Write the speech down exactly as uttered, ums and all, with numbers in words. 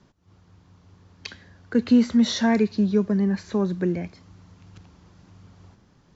какие смешарики ебаный насос блядь